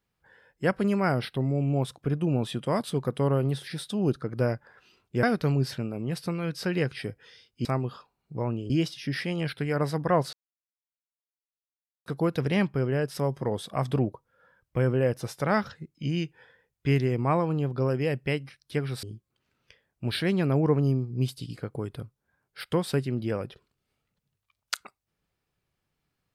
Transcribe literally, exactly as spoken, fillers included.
Я понимаю, что мой мозг придумал ситуацию, которая не существует. Когда я делаю это мысленно, мне становится легче и самых волнений. Есть ощущение, что я разобрался. Какое-то время появляется вопрос, а вдруг? Появляется страх и перемалывание в голове опять тех же сней. Мышление на уровне мистики какой-то. Что с этим делать?